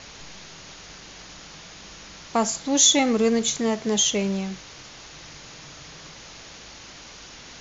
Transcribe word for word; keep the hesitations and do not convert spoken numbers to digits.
послушаем рыночные отношения